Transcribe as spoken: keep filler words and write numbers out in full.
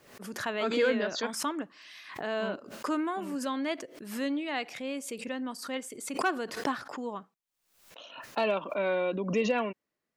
Vous travaillez okay, ouais, ensemble. Euh, ouais. Comment ouais. vous en êtes venu à créer ces culottes menstruelles ? c'est, c'est quoi votre parcours ? Alors, euh, donc déjà, on